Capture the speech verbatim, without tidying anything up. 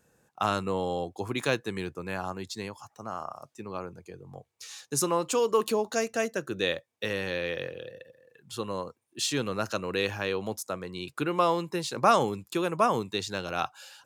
あの、こう振り返ってみるとね、あの一年良かったなっていうのがあるんだけれども。で、そのちょうど教会開拓で、えー、その週の中の礼拝を持つために、車を運転しな、バンを、教会のバンを運転しながら、